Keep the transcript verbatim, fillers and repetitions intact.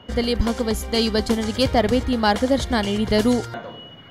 ಭಾಗವಹಿಸಿದ ಯುವ ಜನರಿಗೆ ತರಬೇತಿ ಮಾರ್ಗದರ್ಶನ ನೀಡಿದರು.